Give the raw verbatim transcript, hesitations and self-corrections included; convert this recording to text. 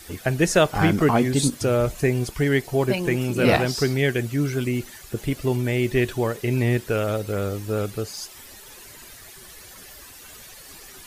And these are pre-produced uh, things, pre-recorded things, things that yes. are then premiered, and usually the people who made it, who are in it, uh, the the the